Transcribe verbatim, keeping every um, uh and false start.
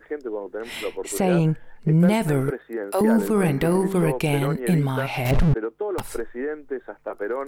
saying never over and over again in my head,